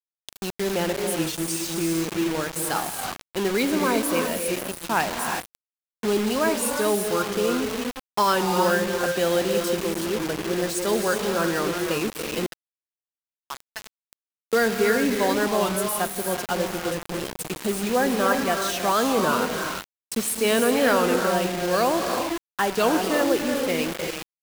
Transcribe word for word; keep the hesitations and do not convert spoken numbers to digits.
your manifestations to yourself. And the reason why I say this is because when you are still working on your ability to believe, like when you're still working on your own faith, and you are very vulnerable and susceptible to other people's opinions because you are not yet strong enough to stand on your own and be like, world, I don't care what you think.